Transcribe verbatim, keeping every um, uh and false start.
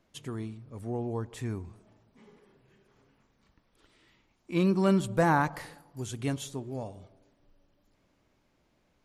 history of World War Two. England's back was against the wall.